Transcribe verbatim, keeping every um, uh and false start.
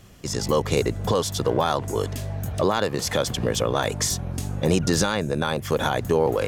is located close to the Wildwood. A lot of his customers are Likes, and he designed the nine-foot-high doorway